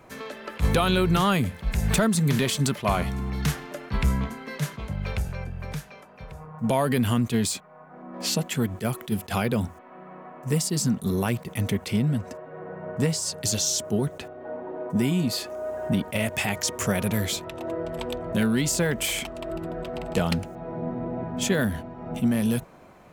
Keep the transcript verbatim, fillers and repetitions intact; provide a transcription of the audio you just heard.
Download now. Terms and conditions apply. Bargain hunters. Such a reductive title. This isn't light entertainment. This is a sport. These, the apex predators. Their research, done. Sure, he may look